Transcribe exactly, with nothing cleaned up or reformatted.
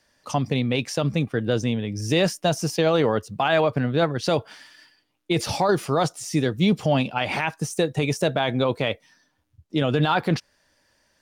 company makes something for it doesn't even exist necessarily, or it's a bioweapon or whatever. So it's hard for us to see their viewpoint. I have to st- take a step back and go, okay, you know, they're not controlling